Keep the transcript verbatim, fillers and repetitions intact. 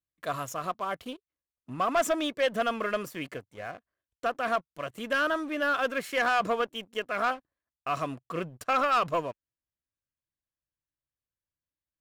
कः सहपाठी मम समीपे धनं ऋणं स्वीकृत्य ततः प्रतिदानं विना अदृश्यः अभवत् इत्यतः अहं क्रुद्धः अभवम्।